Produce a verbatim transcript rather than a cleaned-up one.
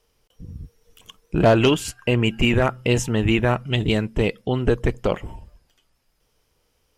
La luz emitida es medida mediante un detector.